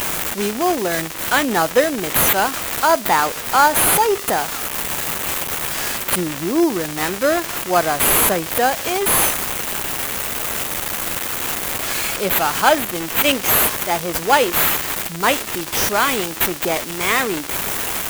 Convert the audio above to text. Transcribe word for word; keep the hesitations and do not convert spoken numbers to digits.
we will learn another mitzvah about a saita. Do you remember what a saita is? If a husband thinks that his wife might be trying to get married